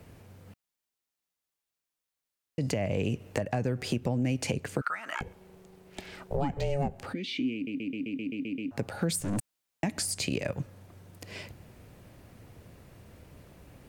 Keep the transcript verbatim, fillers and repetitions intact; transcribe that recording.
today that other people may take for granted? What do you appreciate the person next to you?